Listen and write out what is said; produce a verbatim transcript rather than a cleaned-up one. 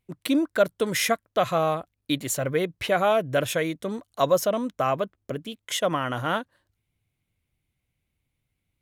किं कर्तुं शक्तः इति सर्वेभ्यः दर्शयितुम् अवसरं तावत् प्रतीक्षमाणः